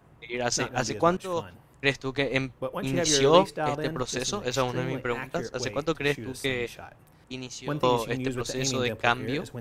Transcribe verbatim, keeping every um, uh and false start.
¿Hace, ¿hace cuánto crees tú que em, inició este proceso? Esa es una de mis preguntas. ¿Hace cuánto crees tú que inició este proceso de cambio